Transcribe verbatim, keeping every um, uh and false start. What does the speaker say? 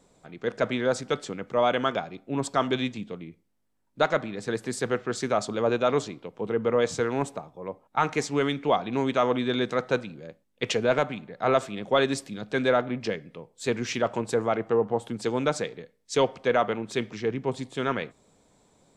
per capire la situazione e provare magari uno scambio di titoli. Da capire se le stesse perplessità sollevate da Roseto potrebbero essere un ostacolo anche su eventuali nuovi tavoli delle trattative, e c'è da capire alla fine quale destino attenderà Agrigento, se riuscirà a conservare il proprio posto in seconda serie, se opterà per un semplice riposizionamento.